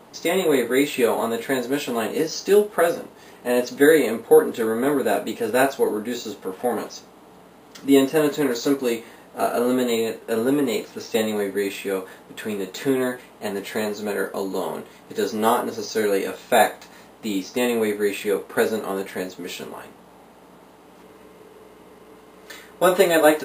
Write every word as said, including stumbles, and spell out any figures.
Standing wave ratio on the transmission line is still present, and it's very important to remember that because that's what reduces performance. The antenna tuner simply uh, eliminate, eliminates the standing wave ratio between the tuner and the transmitter alone. It does not necessarily affect the standing wave ratio present on the transmission line. One thing I'd like to